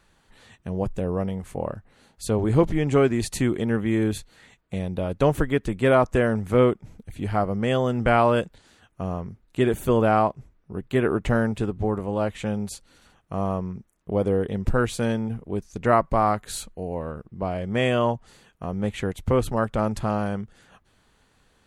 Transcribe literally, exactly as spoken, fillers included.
and what they're running for. So we hope you enjoy these two interviews, and uh, don't forget to get out there and vote. If you have a mail-in ballot, um, get it filled out, get it returned to the Board of Elections, um, whether in person with the drop box or by mail. Um, make sure it's postmarked on time.